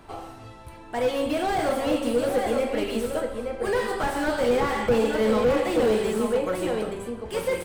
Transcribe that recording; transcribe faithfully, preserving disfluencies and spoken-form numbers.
Para el invierno de dos mil veintiuno se tiene previsto una ocupación hotelera de entre noventa y noventa y cinco por ciento. ¿Qué se